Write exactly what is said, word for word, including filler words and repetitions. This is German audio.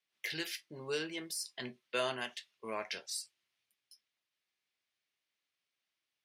Clifton Williams and Bernard Rogers.